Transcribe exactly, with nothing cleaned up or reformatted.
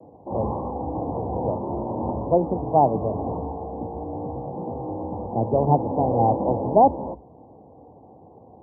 Play sixty-five again. I don't have to sign out. Oh, that's